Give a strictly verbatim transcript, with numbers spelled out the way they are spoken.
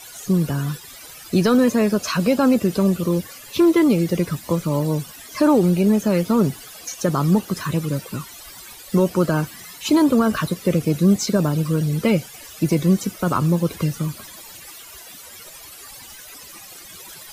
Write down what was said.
있습니다. 이전 회사에서 자괴감이 들 정도로 힘든 일들을 겪어서 새로 옮긴 회사에선 진짜 맘먹고 잘해보려고요. 무엇보다 쉬는 동안 가족들에게 눈치가 많이 보였는데 이제 눈칫밥 안 먹어도 돼서